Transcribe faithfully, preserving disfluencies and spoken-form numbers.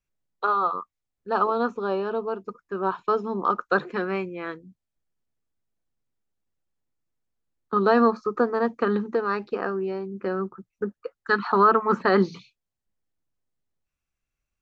اه لا، وانا صغيرة برضو كنت بحفظهم اكتر كمان يعني. والله مبسوطة ان انا اتكلمت معاكي قوي يعني، كمان كنت كان حوار مسلي.